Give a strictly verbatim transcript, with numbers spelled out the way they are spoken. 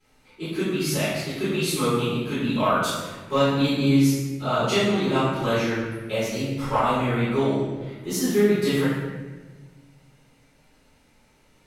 It could be sex, it could be smoking, it could be art, but it is uh, generally about pleasure as a primary goal. This is very different